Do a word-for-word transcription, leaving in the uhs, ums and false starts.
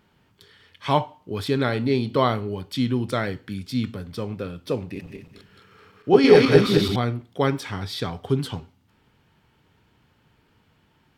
好，我先来念一段我记录在笔记本中的重点。我也很喜欢观察小昆虫。